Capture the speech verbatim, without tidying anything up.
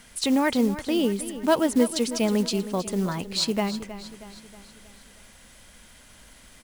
Mister Norton, please, what was Mister Stanley G. Fulton like? She begged.